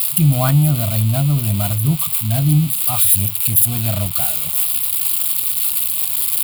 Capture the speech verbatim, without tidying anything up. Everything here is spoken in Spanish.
Último año de reinado de Marduk-Nadim-Apge, que fue derrocado.